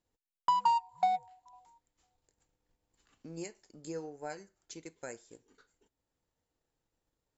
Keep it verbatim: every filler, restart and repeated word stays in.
нет гео вайлд черепахи